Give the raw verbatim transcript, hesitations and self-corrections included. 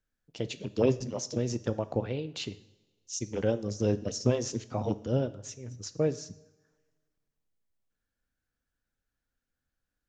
Que é tipo dois bastões e tem uma corrente segurando os dois bastões e ficar rodando, assim, essas coisas.